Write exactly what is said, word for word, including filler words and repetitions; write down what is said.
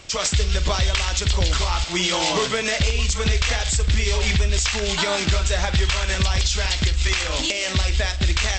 Trust in the biological clock we on. We're in the age when the caps appeal. Even the school young guns that have you running like track and field. And life after the cat.